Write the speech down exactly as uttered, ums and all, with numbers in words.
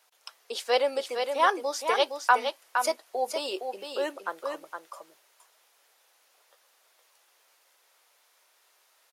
Ich werde mit ich dem werde Fernbus, mit dem Fernbus direkt, direkt am Z O B, Z O B in Ulm, in ankommen. Ulm ankommen.